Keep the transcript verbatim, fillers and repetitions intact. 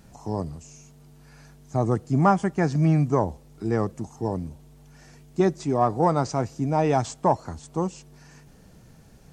χρόνος. Θα δοκιμάσω κι ας μην δω, λέω του χρόνου. Κι έτσι ο αγώνας αρχινάει αστόχαστος